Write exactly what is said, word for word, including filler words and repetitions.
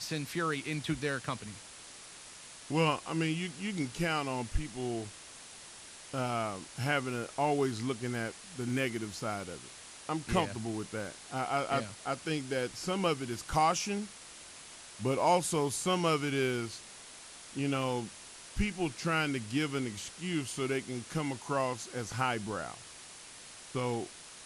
Tyson Fury into their company? Well, I mean, you you can count on people uh, having a, always looking at the negative side of it. I'm comfortable yeah. with that. I I, yeah. I I think that some of it is caution, but also some of it is, you know, people trying to give an excuse so they can come across as highbrow. So